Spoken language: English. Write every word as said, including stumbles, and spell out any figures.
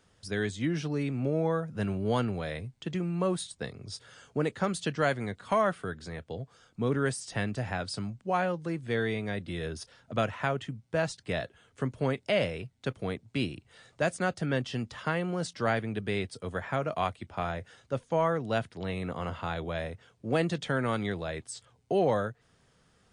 There is usually more than one way to do most things. When it comes to driving a car, for example, motorists tend to have some wildly varying ideas about how to best get from point A to point B. That's not to mention timeless driving debates over how to occupy the far left lane on a highway, when to turn on your lights, or